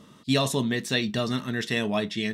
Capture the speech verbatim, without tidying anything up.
He also admits that he doesn't understand why Jan